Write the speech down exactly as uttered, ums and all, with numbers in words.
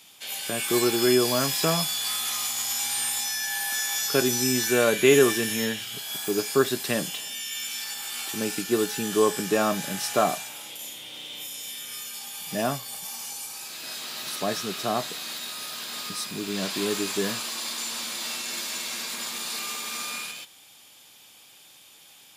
Back over the radio alarm saw. Cutting these uh, dados in here for the first attempt to make the guillotine go up and down and stop. Now, slicing the top and smoothing out the edges there.